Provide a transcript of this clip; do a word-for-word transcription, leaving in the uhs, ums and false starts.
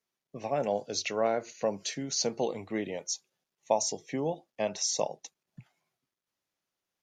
Vinyl is derived from two simple ingredients: fossil fuel and salt.